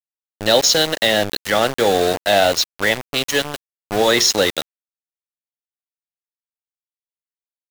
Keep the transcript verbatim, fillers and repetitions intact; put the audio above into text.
Nelson and John Dole as Rampagin Roy Slavin.